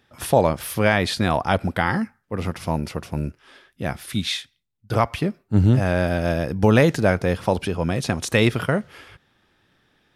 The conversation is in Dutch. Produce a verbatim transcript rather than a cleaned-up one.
vallen vrij snel uit elkaar. Worden een soort van, soort van ja, vies drapje. Mm-hmm. Uh, boleten daartegen valt op zich wel mee. Het zijn wat steviger.